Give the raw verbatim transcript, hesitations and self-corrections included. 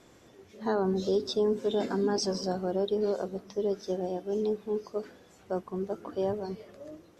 haba mu gihe cy'imvura amazi azahora ariho abaturage bayabone nk'uko bagomba kuyabona